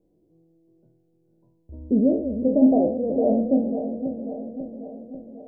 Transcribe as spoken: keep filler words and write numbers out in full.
¿Y yo? ¿Qué te han parecido todas estas cosas?